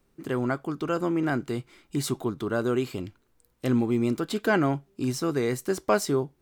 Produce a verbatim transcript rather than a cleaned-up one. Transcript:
entre una cultura dominante y su cultura de origen. El movimiento chicano hizo de este espacio